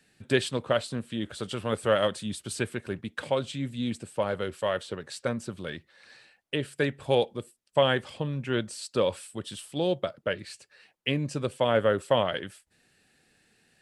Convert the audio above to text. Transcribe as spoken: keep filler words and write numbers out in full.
Additional question for you, because I just want to throw it out to you specifically, because you've used the five oh five so extensively. If they put the five hundred stuff, which is floor based, into the five oh five,